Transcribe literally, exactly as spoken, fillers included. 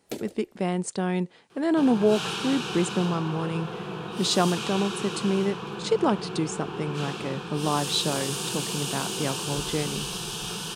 with Vic Vanstone, and then on a walk through Brisbane one morning, Michelle McDonald said to me that she'd like to do something like a, a live show talking about the alcohol journey.